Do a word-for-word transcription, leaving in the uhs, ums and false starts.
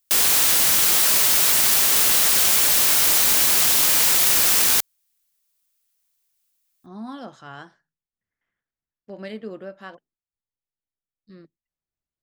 อ๋อเหรอคะโบไม่ได้ดูด้วยภาคอืม